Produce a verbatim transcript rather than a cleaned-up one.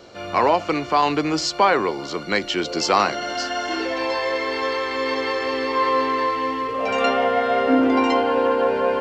are often found in the spirals of nature's designs.